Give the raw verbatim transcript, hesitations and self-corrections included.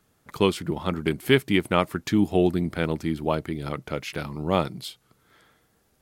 closer to one hundred fifty if not for two holding penalties wiping out touchdown runs.